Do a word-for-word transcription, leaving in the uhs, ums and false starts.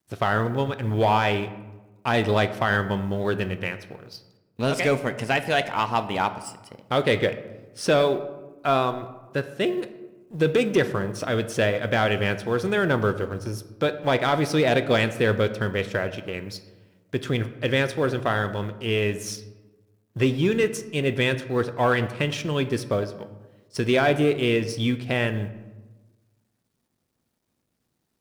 the Fire Emblem and why I like Fire Emblem more than Advance Wars. Let's okay. go for it, because I feel like I'll have the opposite take. Okay, good. So um, the thing, the big difference, I would say, about Advance Wars, and there are a number of differences, but like obviously at a glance, they are both turn-based strategy games. Between Advance Wars and Fire Emblem is the units in Advance Wars are intentionally disposable. So the idea is you can